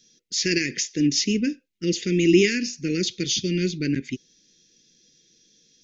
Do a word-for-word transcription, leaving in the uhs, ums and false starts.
serà extensiva als familiars de les persones beneficiàries.